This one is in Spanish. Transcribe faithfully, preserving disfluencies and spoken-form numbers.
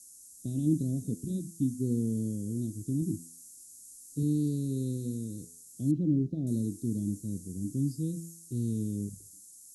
para un trabajo práctico o una cuestión así. Eh, a mí ya me gustaba la lectura en esa época, entonces... Eh,